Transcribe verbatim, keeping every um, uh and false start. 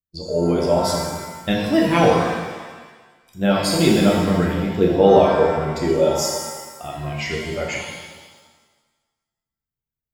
is always awesome. And Clint Howard. Now, some of you may not remember him. He played Bullock over in T O S. I'm not sure if we've actually